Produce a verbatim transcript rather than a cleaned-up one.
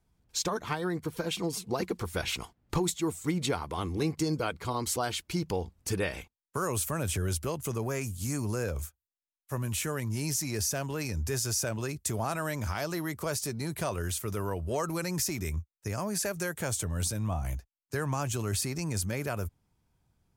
Start hiring professionals like a professional. Post your free job on linkedin dot com slash people today. Burrow's furniture is built for the way you live. From ensuring easy assembly and disassembly to honoring highly requested new colors for their award-winning seating, they always have their customers in mind. Their modular seating is made out of